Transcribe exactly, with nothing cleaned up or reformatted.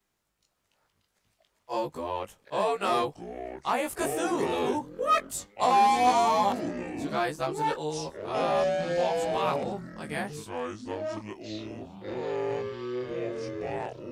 Oh god. Oh no. Oh, Eye of Cthulhu? What? Oh! So guys, that was a little um, boss battle, I guess. So guys, that was a little um, boss battle.